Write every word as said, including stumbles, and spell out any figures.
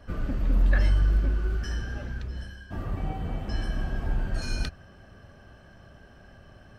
来たね。